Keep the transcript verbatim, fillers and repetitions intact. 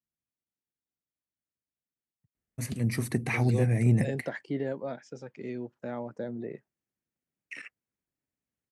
مثلًا شُفت التحوّل ده بالضبط، أنت أنت بعينك. احكِ لي هيبقى إحساسك إيه وبتاع وهتعمل إيه؟